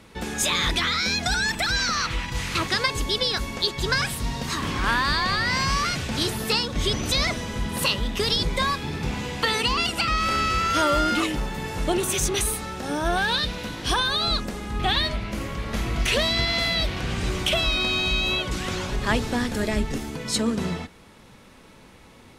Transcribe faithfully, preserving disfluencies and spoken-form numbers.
ジャガーノート高町ビビオ行きます。はあ一戦必中セイクリッドブレイザー覇王流お見せします。ああ覇王ダンクーケーンハイパードライブ承認。